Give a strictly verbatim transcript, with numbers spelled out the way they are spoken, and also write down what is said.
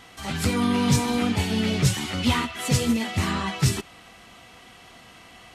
Piazze e mercati.